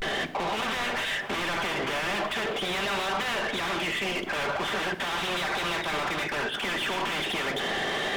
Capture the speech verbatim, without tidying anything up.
කොහොමද මේ රටේ දැනට තියෙනවද යම් කිසි කුසලතාවකින් යකින් නැත්නම් අපි මේක ස්කිල් ෂෝටේජ් කියලා